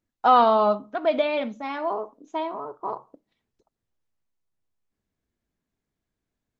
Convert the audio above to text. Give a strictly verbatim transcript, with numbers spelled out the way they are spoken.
Ờ, nó bê đê làm sao á, sao á, có.